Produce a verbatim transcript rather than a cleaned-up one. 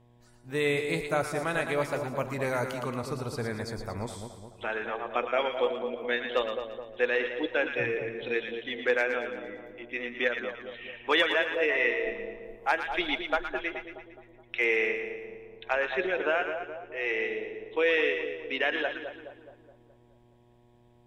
de esta semana que vas a compartir aquí con nosotros en En Eso Estamos. Dale, nos apartamos por un momento de la disputa entre, entre el Team Verano y, y Team Invierno. Voy a hablar de Anne Philip Baxley, que a decir verdad eh, fue viral en la